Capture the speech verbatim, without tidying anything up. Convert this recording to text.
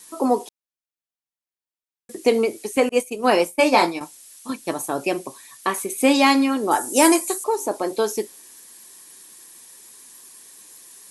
como empecé el diecinueve, seis años. ¡Ay, que ha pasado tiempo! Hace seis años no habían estas cosas, pues entonces